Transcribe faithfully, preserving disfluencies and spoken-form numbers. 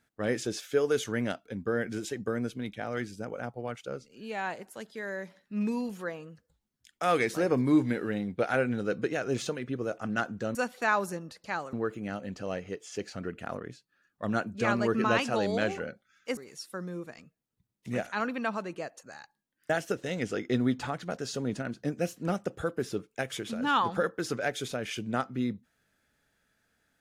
right? It says fill this ring up and burn. Does it say burn this many calories? Is that what Apple Watch does? Yeah, it's like your move ring. Okay, so like, they have a movement ring, but I don't know that. But yeah, there's so many people that I'm not done. It's a thousand calories. Working out until I hit six hundred calories, or I'm not done yeah, like working. That's how they measure it. Is for moving. Like, yeah, I don't even know how they get to that. That's the thing is like, and we talked about this so many times, and that's not the purpose of exercise. No. The purpose of exercise should not be